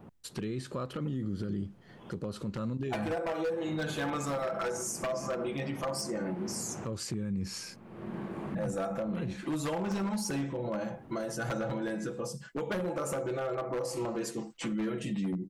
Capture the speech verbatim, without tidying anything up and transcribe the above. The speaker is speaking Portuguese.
três, quatro amigos ali, que eu posso contar no dedo. Aqui na Bahia a menina chama as, as falsas amigas de falcianes. Falcianes. Exatamente. Os homens eu não sei como é, mas as mulheres eu posso... Vou perguntar, sabe, na, na próxima vez que eu te ver, eu te digo.